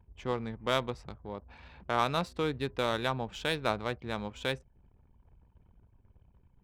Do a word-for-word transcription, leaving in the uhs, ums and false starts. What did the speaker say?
черных бебесах, вот. Она стоит где-то лямов шесть, да, давайте лямов шесть.